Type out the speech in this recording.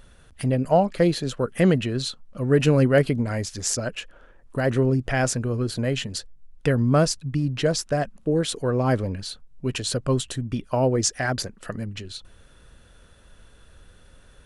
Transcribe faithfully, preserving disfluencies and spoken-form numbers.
And in all cases where images, originally recognized as such, gradually pass into hallucinations, there must be just that force or liveliness, which is supposed to be always absent from images.